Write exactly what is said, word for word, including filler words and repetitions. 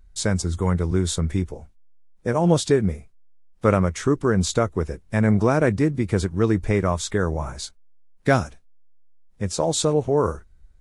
sense is going to lose some people. It almost did me. But I'm a trooper and stuck with it, and I'm glad I did because it really paid off scare-wise. God. It's all subtle horror.